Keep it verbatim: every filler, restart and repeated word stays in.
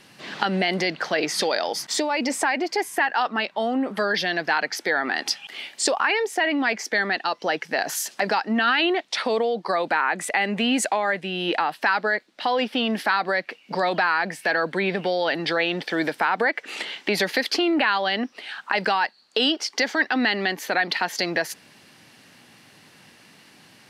amended clay soils. So I decided to set up my own version of that experiment. So I am setting my experiment up like this. I've got nine total grow bags, and these are the uh, fabric, polythene fabric grow bags that are breathable and drained through the fabric. These are fifteen gallon. I've got eight different amendments that I'm testing this.